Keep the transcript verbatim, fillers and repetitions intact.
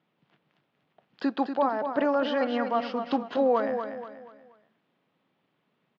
Ты тупая, приложение ваше тупое.